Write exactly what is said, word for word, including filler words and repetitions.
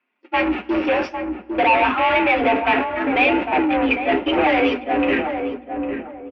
Trabajó en el departamento administrativo de dicho